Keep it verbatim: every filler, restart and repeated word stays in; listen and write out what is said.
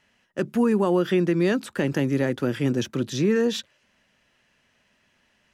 Apoio ao arrendamento, quem tem direito a rendas protegidas.